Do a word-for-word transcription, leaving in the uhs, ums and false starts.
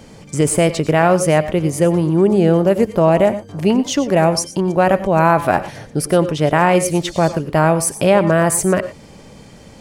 dezessete graus é a previsão em União da Vitória, vinte e um graus em Guarapuava. Nos Campos Gerais, vinte e quatro graus é a máxima